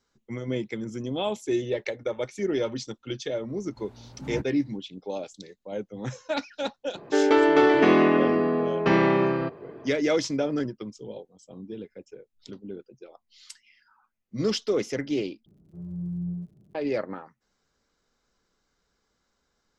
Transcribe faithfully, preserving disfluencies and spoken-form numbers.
мейками занимался, и я, когда боксирую, я обычно включаю музыку, и это ритм очень классный, поэтому... Я, я очень давно не танцевал, на самом деле, хотя люблю это дело. Ну что, Сергей, наверное,